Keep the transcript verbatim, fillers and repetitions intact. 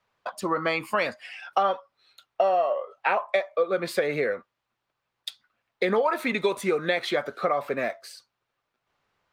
to remain friends. Um, uh, I'll, uh, let me say here, in order for you to go to your next, you have to cut off an ex.